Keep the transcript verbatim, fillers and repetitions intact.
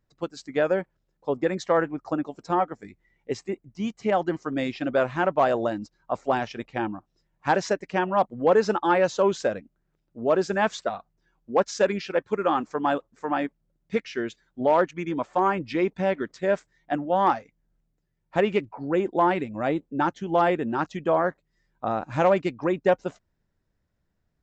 to put this together called Getting Started with Clinical Photography. It's de detailed information about how to buy a lens, a flash, and a camera. How to set the camera up. What is an I S O setting? What is an f-stop? What setting should I put it on for my, for my pictures, large, medium, or fine, JPEG or TIFF, and why? How do you get great lighting, right? Not too light and not too dark. Uh, how do I get great depth of